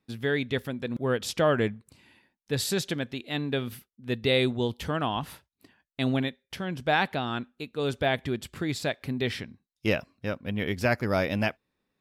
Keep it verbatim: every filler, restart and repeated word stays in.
is very different than where it started. The system at the end of the day will turn off, and when it turns back on, it goes back to its preset condition. Yeah, yep, and you're exactly right. And that